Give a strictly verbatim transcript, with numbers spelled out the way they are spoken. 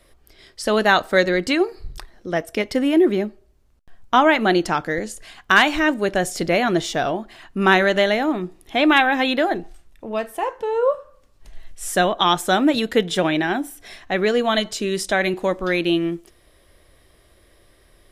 So without further ado, let's get to the interview. All right, Money Talkers, I have with us today on the show, Mayra De Leon. Hey, Mayra, how you doing? What's up, boo? So awesome that you could join us. I really wanted to start incorporating